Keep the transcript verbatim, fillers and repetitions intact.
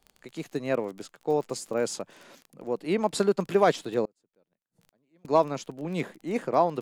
каких-то нервов, без какого-то стресса. Вот. И им абсолютно плевать, что делает соперник. Им главное, чтобы у них их раунды